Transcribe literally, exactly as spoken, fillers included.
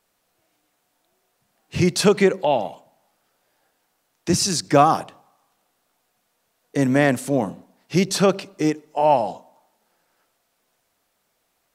He took it all. This is God in man form. He took it all.